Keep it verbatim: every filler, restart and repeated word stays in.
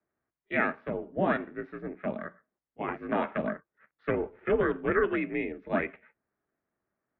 Yeah, so one, this isn't filler. Why? This is not filler. So filler literally means, like,